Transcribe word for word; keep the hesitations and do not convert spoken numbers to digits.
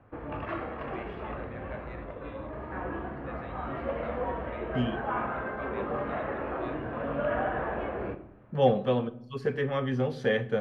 investir na minha carreira de desenhista, sim. Bom, pelo menos você teve uma visão certa.